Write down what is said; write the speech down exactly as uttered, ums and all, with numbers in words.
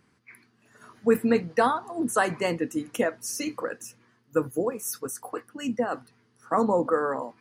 With McDonald's identity kept secret, the voice was quickly dubbed Promo Girl.